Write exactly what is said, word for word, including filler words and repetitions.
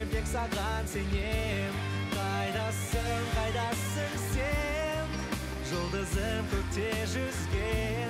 việc xa gan sẽ nhém Cai da sâm, cai da sâm xem Жолдызым көкте жүзген